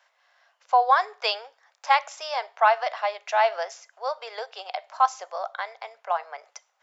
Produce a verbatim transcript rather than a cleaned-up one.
For one thing, taxi and private hire drivers will be looking at possible unemployment.